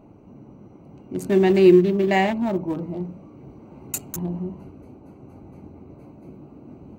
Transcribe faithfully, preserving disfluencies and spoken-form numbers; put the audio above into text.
इसमें मैंने इमली मिलाया है और गुड़ है।